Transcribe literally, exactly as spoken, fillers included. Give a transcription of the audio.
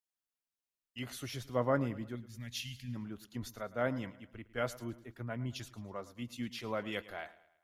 Их существование ведет к значительным людским страданиям и препятствует экономическому развитию человека.